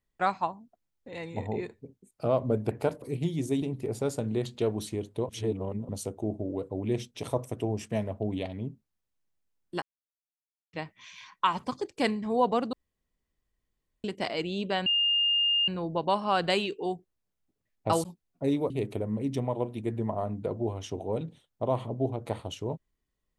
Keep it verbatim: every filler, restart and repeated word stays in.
صراحة ما هو يعني. اه ما تذكرت هي زي انت اساسا ليش جابوا سيرته مش لون مسكوه هو او ليش خطفته اشمعنى هو يعني. لا، اعتقد كان هو برضو تقريبا وباباها ضايقه هس او ايوه هيك لما اجى مره بده يقدم عند ابوها شغل راح ابوها كحشه